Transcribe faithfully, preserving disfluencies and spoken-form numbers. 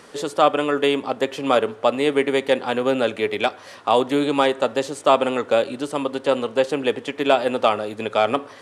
തദ്ദേശ സ്ഥാപനങ്ങളുടെയും അധ്യക്ഷന്മാരും പന്നിയെ വെടിവെക്കാൻ അനുമതി നൽകിയിട്ടില്ല. ഔദ്യോഗികമായി തദ്ദേശ സ്ഥാപനങ്ങൾക്ക് ഇതു സംബന്ധിച്ച നിർദ്ദേശം ലഭിച്ചിട്ടില്ല എന്നതാണ് ഇതിന് കാരണം.